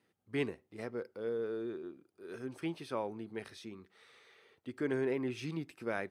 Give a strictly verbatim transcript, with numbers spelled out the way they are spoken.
binnen. Die hebben uh, hun vriendjes al niet meer gezien. Die kunnen hun energie niet kwijt.